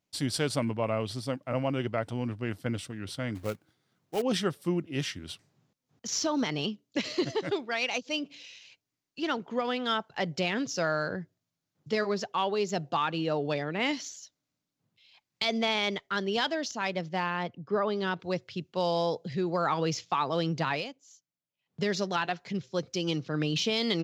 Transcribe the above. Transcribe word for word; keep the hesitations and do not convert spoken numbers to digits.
So you said something about, I was just like, I don't want to get back to Luna to finish what you were saying, but what was your food issues? So many, right? I think, you know, growing up a dancer, there was always a body awareness. And then on the other side of that, growing up with people who were always following diets, there's a lot of conflicting information and